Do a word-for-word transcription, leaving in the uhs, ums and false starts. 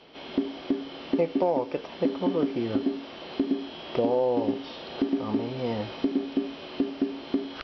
Hey, ball, get the heck over here. Balls. Come in.